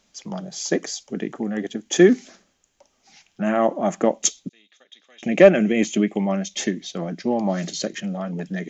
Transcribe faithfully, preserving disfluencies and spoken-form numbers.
It's minus six would equal negative two. Now I've got the correct equation again, and it needs to equal minus two. So I draw my intersection line with negative